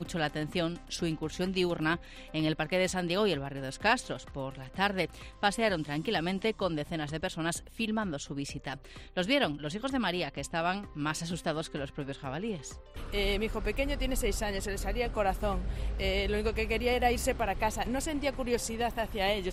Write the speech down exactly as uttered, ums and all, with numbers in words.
mucho la atención su incursión diurna en el Parque de San Diego y el barrio de Los Castros. Por la tarde pasearon tranquilamente con decenas de personas filmando su visita. Los vieron los hijos de María, que estaban más asustados que los propios jabalíes. Eh, mi hijo pequeño tiene seis años, se le salía el corazón. Eh, lo único que quería era irse para casa. No sentía curiosidad hacia ellos.